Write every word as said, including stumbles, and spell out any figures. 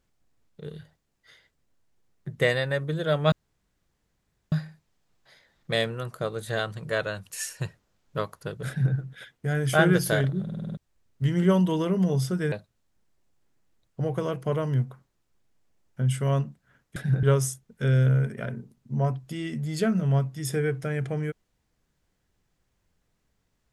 E, Denenebilir ama memnun kalacağının garantisi yok tabii. Yani Ben şöyle de ta- söyleyeyim. Bir milyon dolarım olsa derim. e, Ama o kadar param yok. Yani şu an biraz e, yani maddi diyeceğim de maddi sebepten yapamıyorum.